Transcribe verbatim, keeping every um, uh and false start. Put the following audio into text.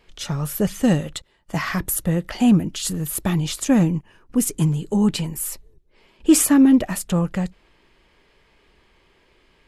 Charles the Third, the Habsburg claimant to the Spanish throne, was in the audience. He summoned Astorga